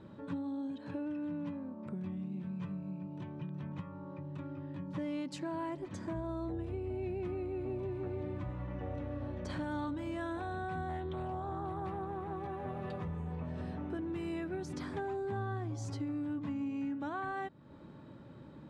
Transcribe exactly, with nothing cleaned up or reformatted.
Not her brain. They try to tell me, tell me I'm wrong, but mirrors tell lies to me. My